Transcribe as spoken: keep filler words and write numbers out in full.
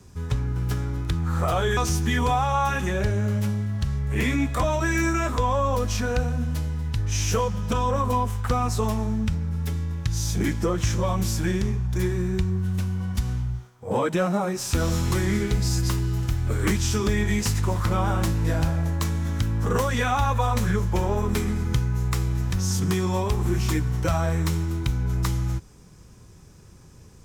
Хай співає, інколи регоче, щоб дорого вказом світоч вам світив. Одягайся в милість, гичливість кохання, проявам любові сміло вихідай.